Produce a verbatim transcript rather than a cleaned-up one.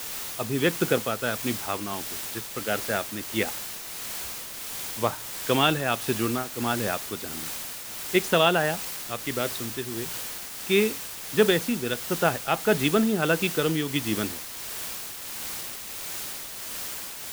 अभिव्यक्त कर पाता है अपनी भावनाओं को, जिस प्रकार से आपने किया। वाह, कमाल है आपसे जुड़ना, कमाल है आपको जानना। एक सवाल आया आपकी बात सुनते हुए कि जब ऐसी विरक्तता है, आपका जीवन ही हालांकि कर्मयोगी जीवन है,